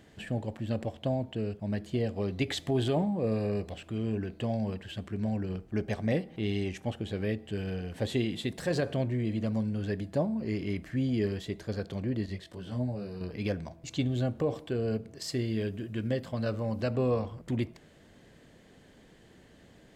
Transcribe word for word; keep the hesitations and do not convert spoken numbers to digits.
Encore plus importante en matière d'exposants euh, parce que le temps euh, tout simplement le, le permet et je pense que ça va être enfin euh, c'est, c'est très attendu évidemment de nos habitants et, et puis euh, c'est très attendu des exposants euh, également. Ce qui nous importe euh, c'est de, de mettre en avant d'abord tous les